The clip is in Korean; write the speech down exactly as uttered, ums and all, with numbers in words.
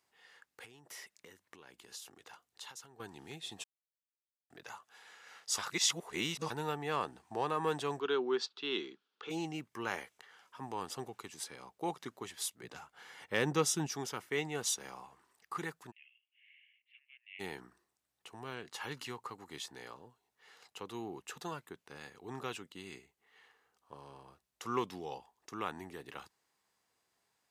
Paint it Black이었습니다. 차상관님이 신청합니다. 사기시고 회의도 가능하면 머나먼 정글의 오에스티 Paint it Black 한번 선곡해 주세요. 꼭 듣고 싶습니다. 앤더슨 중사 팬이었어요. 그랬군요. 장관님 정말 잘 기억하고 계시네요. 저도 초등학교 때 온 가족이 어, 둘러 누워 둘러 앉는 게 아니라